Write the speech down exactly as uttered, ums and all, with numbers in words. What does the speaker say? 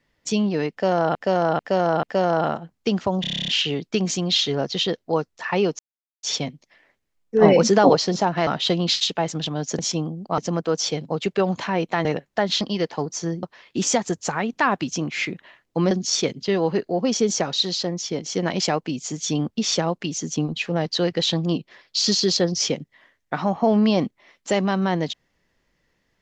已经有一个个个个定风石、定心石了，就是我还有钱。哦，我对，知道我身上还有生意失败什么什么的真心，哇，这么多钱，我就不用太担心了。但生意的投资一下子砸一大笔进去，我们钱就是我会我会先小试深浅，先拿一小笔资金，一小笔资金出来做一个生意，试试深浅，然后后面再慢慢的